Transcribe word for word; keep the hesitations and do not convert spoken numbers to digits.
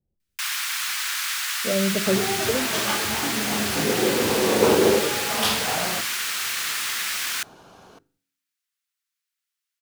يعني تخيلي كده.